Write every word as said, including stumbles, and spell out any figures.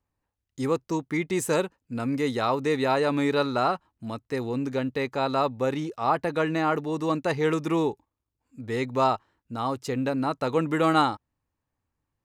ಇವತ್ತು PT. Sir ನಮ್ಗೆ ಯಾವ್ದೇ ವ್ಯಾಯಾಮ ಇರಲ್ಲ ಮತ್ತೆ ಒಂದ್ ಗಂಟೆ ಕಾಲ ಬರೀ ಆಟಗಳ್ನೇ ಆಡ್ಬೋದು ಅಂತ ಹೇಳುದ್ರು! ಬೇಗ್ ಬಾ, ನಾವ್ ಚೆಂಡನ್ನ ತಗೊಂಡ್ಬಿಡೋಣ!